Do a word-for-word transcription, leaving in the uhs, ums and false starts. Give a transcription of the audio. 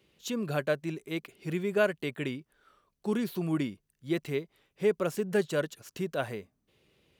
पश्चिम घाटातील एक हिरवीगार टेकडी कुरीसुमुडी येथे हे प्रसिद्ध चर्च स्थित आहे.